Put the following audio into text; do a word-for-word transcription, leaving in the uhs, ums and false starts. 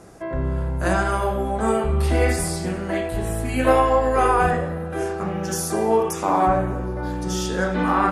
And I wanna kiss you, make you feel alright. I'm just so tired to share my